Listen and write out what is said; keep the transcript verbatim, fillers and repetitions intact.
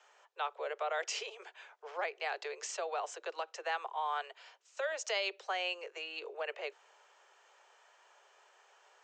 knock wood, about our team right now doing so well. So good luck to them on Thursday playing the Winnipeg